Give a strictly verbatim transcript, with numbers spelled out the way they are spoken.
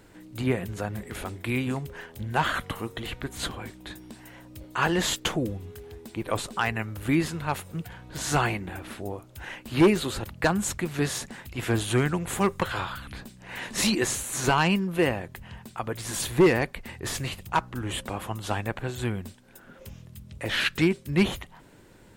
die er in seinem Evangelium nachdrücklich bezeugt. Alles Tun geht aus einem wesenhaften Sein hervor. Jesus hat ganz gewiss die Versöhnung vollbracht. Sie ist sein Werk, aber dieses Werk ist nicht ablösbar von seiner Person. Es steht nicht